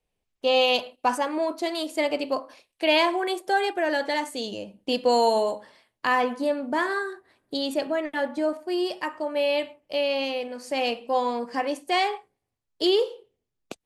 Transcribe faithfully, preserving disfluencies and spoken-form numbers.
Que pasa mucho en Instagram, que tipo, creas una historia, pero la otra la sigue. Tipo, alguien va y dice, bueno, yo fui a comer, eh, no sé, con Harry Styles y